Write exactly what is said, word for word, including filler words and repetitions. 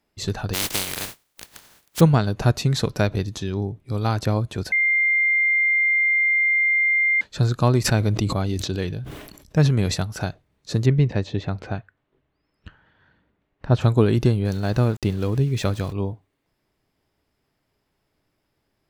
是他的伊甸园，种满了他亲手栽培的植物，有辣椒、韭菜，像是高丽菜跟地瓜叶之类的，但是没有香菜，神经病才吃香菜。他穿过了伊甸园，来到顶楼的一个小角落。